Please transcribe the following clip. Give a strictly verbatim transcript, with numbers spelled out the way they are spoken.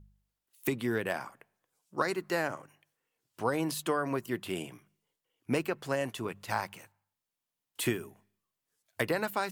Figure it out. Write it down. Brainstorm with your team. Make a plan to attack it. Two, identify